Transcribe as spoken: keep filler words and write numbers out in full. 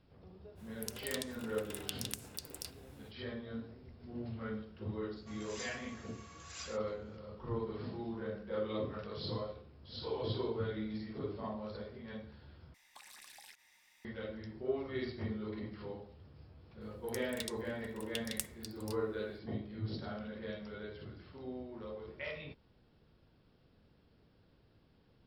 Manchanian revolution, the Chanian movement towards the organic uh, growth of food and development of soil. So, so very easy for the farmers, I think, and that we've always been looking for. Uh, organic, organic, organic is the word that is being used time and again, whether it's with food or with any